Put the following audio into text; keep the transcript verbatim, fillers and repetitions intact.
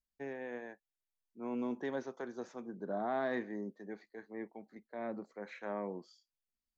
É, não, não tem mais atualização de drive, entendeu? Fica meio complicado para achar os,